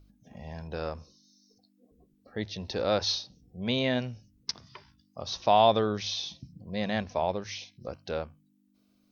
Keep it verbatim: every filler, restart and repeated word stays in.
and uh, preaching to us men, us fathers, men and fathers, but uh,